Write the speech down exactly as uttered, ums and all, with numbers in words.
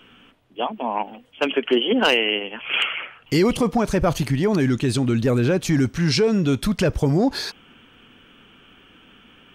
Bien, ben, ça me fait plaisir et... Et autre point très particulier, on a eu l'occasion de le dire déjà, tu es le plus jeune de toute la promo.